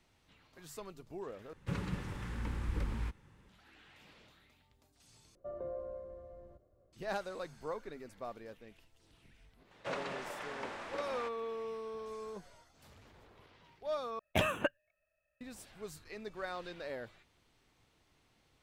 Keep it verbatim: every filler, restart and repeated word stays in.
I just summoned Dabura. Yeah, they're like broken against Babidi, I think. Whoa! Whoa! He just was in the ground in the air.